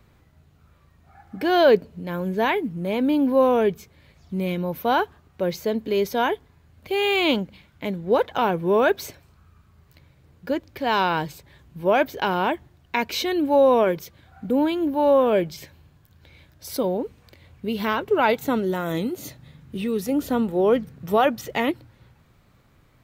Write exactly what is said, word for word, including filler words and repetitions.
Good. Nouns are naming words. Name of a person, place or thing. And what are verbs? Good class. Verbs are action words, doing words. So, we have to write some lines using some word, verbs and